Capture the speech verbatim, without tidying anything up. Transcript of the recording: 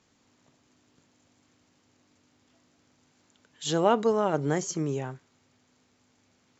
жила была одна семья